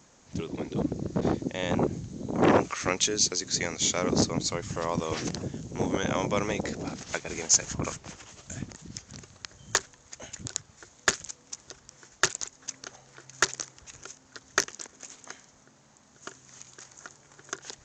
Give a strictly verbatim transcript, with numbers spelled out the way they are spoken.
through the window. And everyone crunches, as you can see on the shadow, so I'm sorry for all the movement I'm about to make, but I gotta get inside. Hold up.